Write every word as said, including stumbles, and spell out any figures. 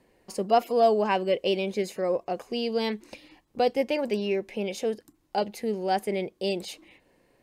So Buffalo will have a good eight inches for a Cleveland. But the thing with the European, it shows up to less than an inch